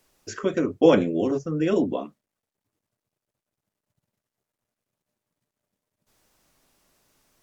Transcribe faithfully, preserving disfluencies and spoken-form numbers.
is quicker at boiling water than the old one.